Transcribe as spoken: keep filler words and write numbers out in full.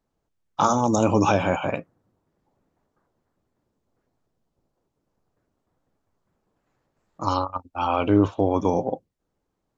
ああ、なるほど。はいはいはい。ああ、なるほど。